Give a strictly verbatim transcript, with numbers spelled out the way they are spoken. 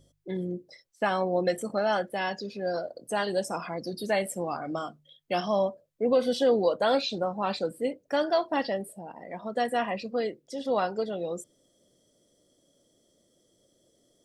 嗯，像我每次回老家，就是家里的小孩儿就聚在一起玩儿嘛。然后，如果说是我当时的话，手机刚刚发展起来，然后大家还是会就是玩各种游戏。